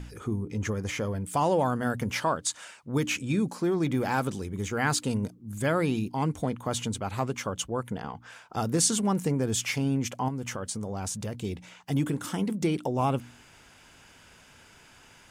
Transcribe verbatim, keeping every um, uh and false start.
who enjoy the show and follow our American charts, which you clearly do avidly because you're asking very on-point questions about how the charts work now. Uh, this is one thing that has changed on the charts in the last decade, and you can kind of date a lot of